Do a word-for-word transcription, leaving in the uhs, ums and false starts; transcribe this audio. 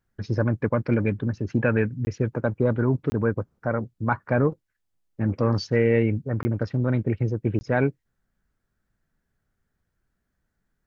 precisamente cuánto es lo que tú necesitas de, de cierta cantidad de producto, te puede costar más caro. Entonces, la implementación de una inteligencia artificial